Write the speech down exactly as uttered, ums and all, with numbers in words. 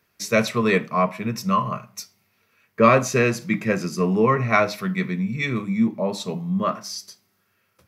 that's really an option. It's not. God says, because as the Lord has forgiven you, you also must.